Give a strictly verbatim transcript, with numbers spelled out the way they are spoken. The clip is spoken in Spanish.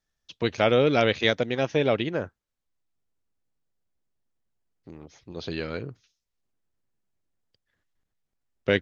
Pues claro, la vejiga también hace la orina. Mm, No sé yo, ¿eh? Pero